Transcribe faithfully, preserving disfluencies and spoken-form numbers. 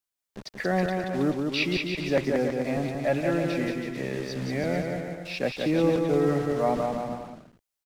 Current Group Chief Executive and Editor-in-Chief is Mir Shakil Ur Rahman.